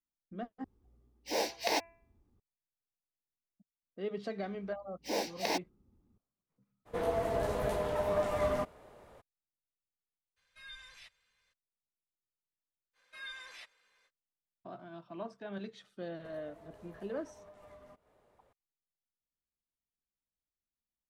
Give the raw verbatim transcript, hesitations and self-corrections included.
ما ايه بتشجع مين بقى في الاوروبي؟ آه، خلاص كده مالكش في غير في المحل بس.